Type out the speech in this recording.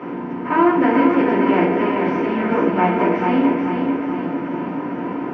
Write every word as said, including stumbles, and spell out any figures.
How long does it take to get to your city by taxi?